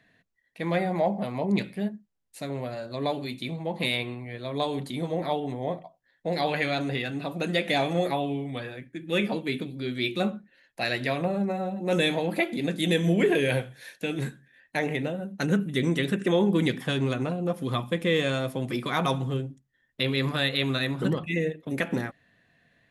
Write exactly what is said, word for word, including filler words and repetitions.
Cái mấy món mà món Nhật á, xong mà lâu lâu thì chuyển qua món Hàn, rồi lâu lâu chuyển qua món Âu, mà món món Âu theo anh thì anh không đánh giá cao món Âu mà với khẩu vị của một người Việt lắm. Tại là do nó nó nó nêm không có khác gì, nó chỉ nêm muối thôi à. Cho nên ăn thì nó anh thích, vẫn vẫn thích cái món của Nhật hơn, là nó nó phù hợp với cái ờ, phong vị của Á Đông hơn. Em em em là em Đúng thích rồi. cái phong cách nào?